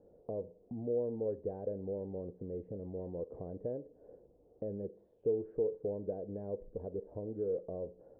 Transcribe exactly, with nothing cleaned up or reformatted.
of more and more data and more and more information and more and more content, and it's so short form that now people have this hunger of